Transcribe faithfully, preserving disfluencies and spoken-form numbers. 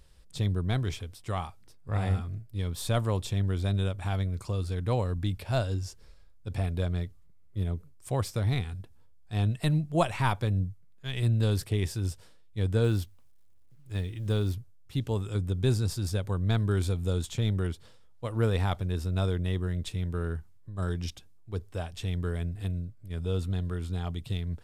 chamber memberships dropped. Right. Um, you know, several chambers ended up having to close their door because the pandemic, you know, forced their hand. And and what happened in those cases, you know, those uh, those people, the businesses that were members of those chambers, what really happened is another neighboring chamber merged with that chamber, and and you know those members now became